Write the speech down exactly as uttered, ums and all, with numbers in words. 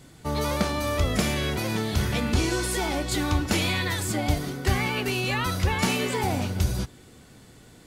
And you said jump in, I said